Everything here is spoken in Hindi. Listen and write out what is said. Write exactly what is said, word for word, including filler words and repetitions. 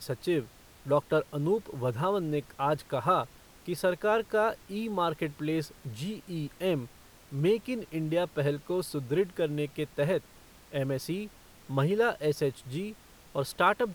सचिव डॉक्टर अनूप वधावन ने आज कहा कि सरकार का e marketplace GEM make in India पहल को सुदृढ़ करने के तहत एमएसई, महिला एसएचजी और स्टार्टअप